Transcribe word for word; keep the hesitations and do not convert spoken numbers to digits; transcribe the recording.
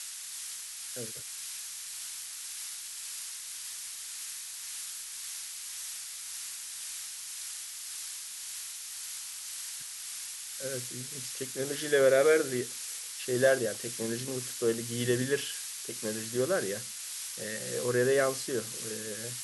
Evet. Evet, ilginç. Teknolojiyle beraber de şeyler de, yani teknolojinin ufuk böyle giyilebilir teknoloji diyorlar ya, e, oraya da yansıyor. E,